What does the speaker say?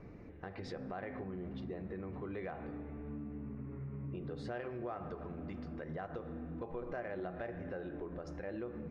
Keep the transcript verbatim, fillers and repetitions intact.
anche se appare come un incidente non collegato. Indossare un guanto con un dito tagliato può portare alla perdita del polpastrello